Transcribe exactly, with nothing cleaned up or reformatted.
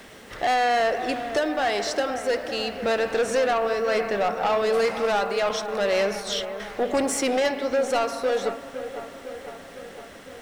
Uh, e também estamos aqui para trazer ao eleitorado, ao eleitorado e aos tomarenses o conhecimento das ações do